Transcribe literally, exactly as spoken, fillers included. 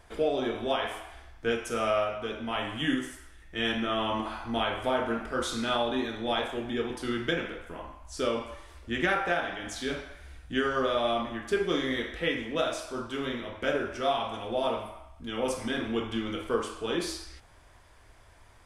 quality of life that, uh, that my youth and um, my vibrant personality and life will be able to benefit from. So you got that against you. You're, um, you're typically going to get paid less for doing a better job than a lot of, you know, us men would do in the first place.